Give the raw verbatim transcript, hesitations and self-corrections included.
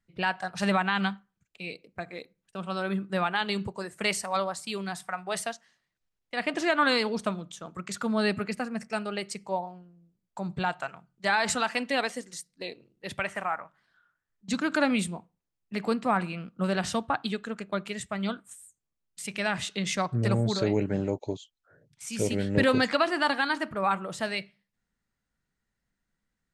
plátano, o sea, de banana, que, para que estamos hablando de, de banana y un poco de fresa o algo así, unas frambuesas. Que a la gente eso ya no le gusta mucho, porque es como de, ¿por qué estás mezclando leche con, con plátano? Ya eso a la gente a veces les, les, les parece raro. Yo creo que ahora mismo le cuento a alguien lo de la sopa y yo creo que cualquier español se queda en shock, te lo No, juro, se ¿eh? vuelven locos. Sí, Se sí, vuelven pero me locos. acabas de dar ganas de probarlo, o sea, de